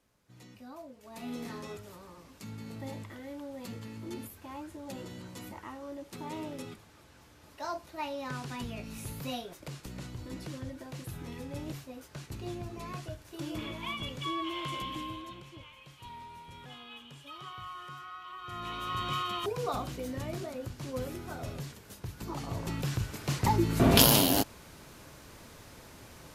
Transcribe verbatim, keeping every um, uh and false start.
Go away, Nana. But I'm awake and Sky's awake, so I want to play. Go play all by yourself. Don't you want to build a snowman? Say, do your magic, do your magic, do your magic, do your magic. Cool off and I like one hug. Oh.